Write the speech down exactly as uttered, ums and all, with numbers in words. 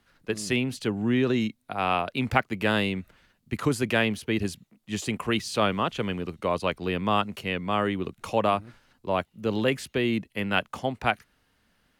that mm. seems to really uh, impact the game because the game speed has just increased so much. I mean, we look at guys like Liam Martin, Cam Murray, we look at Cotter, mm-hmm. like the leg speed and that compact